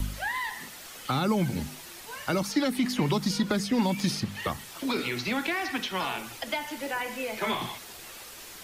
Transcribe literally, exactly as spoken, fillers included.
Allons bon. Alors si la fiction d'anticipation n'anticipe pas. We'll use the Orgasmatron. That's a good idea. Come on.